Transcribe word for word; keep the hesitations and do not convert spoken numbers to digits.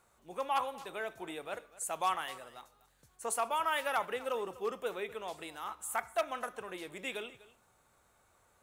முகமாகவும் திகழக்கூடியவர் சபாநாயகர் தான். ஸோ சபாநாயகர் அப்படிங்கிற ஒரு பொறுப்பை வைக்கணும் அப்படின்னா சட்டமன்றத்தினுடைய விதிகள்